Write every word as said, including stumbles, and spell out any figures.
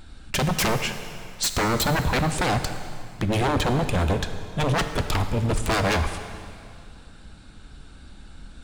to the church, stands on a plate of fat, began to look at it, and licked the top of the fat off.